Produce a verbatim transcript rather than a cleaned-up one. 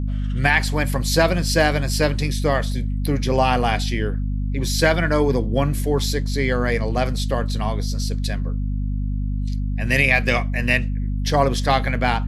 Max went from seven and seven and seventeen starts through, through July last year. He was seven and oh with a one point four six E R A and eleven starts in August and September. And then he had the, and then Charlie was talking about